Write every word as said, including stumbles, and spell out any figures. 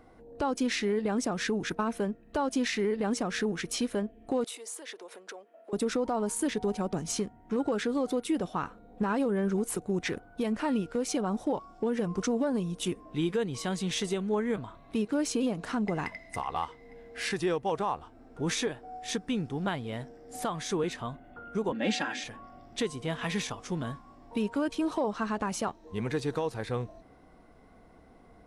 倒计时两小时五十八分，倒计时两小时五十七分，过去四十多分钟，我就收到了四十多条短信。如果是恶作剧的话，哪有人如此固执？眼看李哥卸完货，我忍不住问了一句：“李哥，你相信世界末日吗？”李哥斜眼看过来：“咋了？世界要爆炸了？”“不是，是病毒蔓延，丧尸围城。如果没啥事，这几天还是少出门。”李哥听后哈哈大笑：“你们这些高材生！”